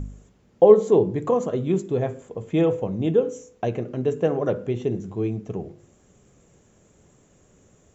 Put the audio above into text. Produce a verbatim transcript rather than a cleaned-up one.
Also, because I used to have a fear for needles, I can understand what a patient is going through.